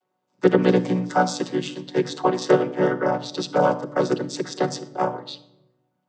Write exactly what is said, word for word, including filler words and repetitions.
The Dominican Constitution takes twenty-seven paragraphs to spell out the president's extensive powers.